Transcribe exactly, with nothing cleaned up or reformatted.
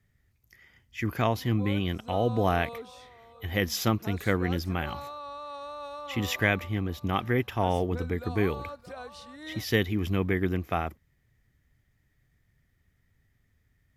She recalls him being in all black and had something covering his mouth. She described him as not very tall with a bigger build. She said he was no bigger than five.